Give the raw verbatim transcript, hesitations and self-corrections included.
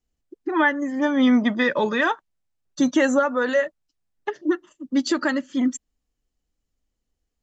Ben izlemeyeyim gibi oluyor. Ki keza böyle birçok hani film